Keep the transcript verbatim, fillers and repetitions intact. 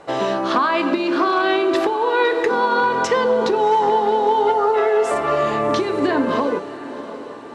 Hide behind forgotten doors. Give them hope.